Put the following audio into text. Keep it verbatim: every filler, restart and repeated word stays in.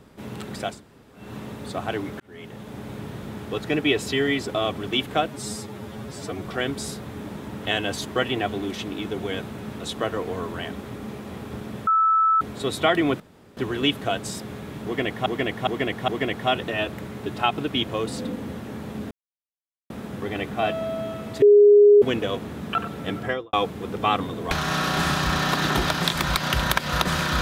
accessible. So how do we create it? Well, it's going to be a series of relief cuts, some crimps, and a spreading evolution either with a spreader or a ramp. So starting with the relief cuts, we're going to cut, we're going to cut, we're going to cut, we're going to cut at the top of the B post. We're going to cut to the window and parallel with the bottom of the rock.